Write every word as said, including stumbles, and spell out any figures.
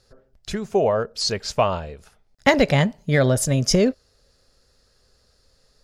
two four six five. And again, you're listening to